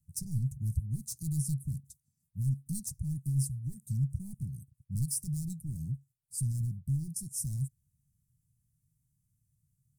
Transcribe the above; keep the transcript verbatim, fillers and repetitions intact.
joint with which it is equipped, when each part is working properly, makes the body grow so that it builds itself